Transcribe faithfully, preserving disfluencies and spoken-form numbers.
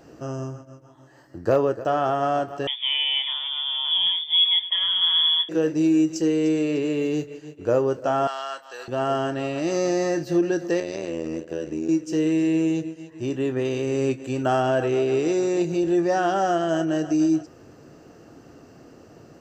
गवतात कधीचे गवतात गाणे झुलते कधीचे हिरवे किनारे हिरव्या नदी